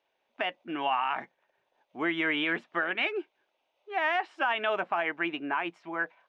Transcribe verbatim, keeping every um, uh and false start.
Bête noire. Were your ears burning? Yes, I know the fire-breathing knights were